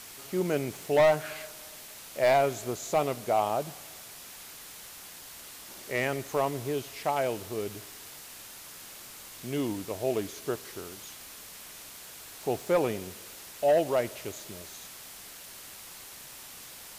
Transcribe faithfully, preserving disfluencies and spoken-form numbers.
human flesh as the Son of God, and from his childhood knew the Holy Scriptures, fulfilling all righteousness.